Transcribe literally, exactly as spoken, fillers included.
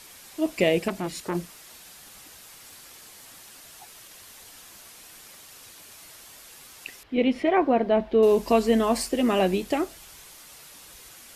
Ok, capisco. Ieri sera ho guardato Cose Nostre, Malavita.